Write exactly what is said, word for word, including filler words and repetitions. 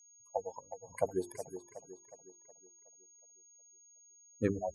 pour avoir un câble U S B C. Mais bon.